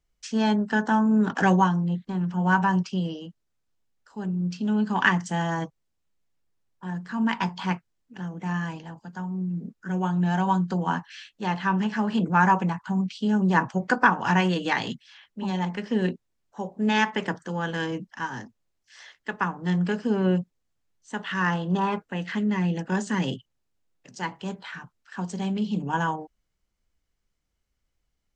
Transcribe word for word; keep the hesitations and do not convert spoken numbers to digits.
เที่ยนก็ต้องระวังนิดนึงเพราะว่าบางทีคนที่นู่นเขาอาจจะเอ่อเข้ามาแอ t แทกเราได้เราก็ต้องระวังเนื้อระวังตัวอย่าทำให้เขาเห็นว่าเราเป็นนักท่องเที่ยวอย่าพกกระเป๋าอะไรใหญ่ๆมีอะไรก็คือพกแนบไปกับตัวเลยอ่ากระเป๋าเงินก็คือสะพายแนบไปข้างในแล้วก็ใส่แจ็คเก็ตทับเขาจะได้ไม่เห็นว่าเรา